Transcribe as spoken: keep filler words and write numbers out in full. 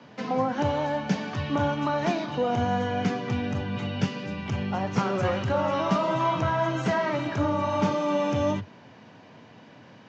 mùa hè mang mái quà à rồi có mang danh khúc